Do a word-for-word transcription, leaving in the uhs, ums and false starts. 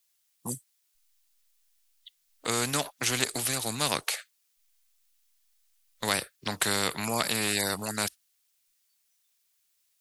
Vous? Heu, non, je l'ai ouvert au Maroc. Ouais, donc heu, moi et heu, mon as